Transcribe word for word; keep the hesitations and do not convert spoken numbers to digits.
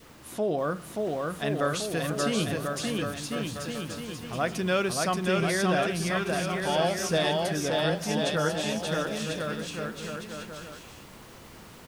four, four, and verse fifteen. I like to notice like something to notice here something that, here that Paul said to the Corinthian church. church, church, church, church, church.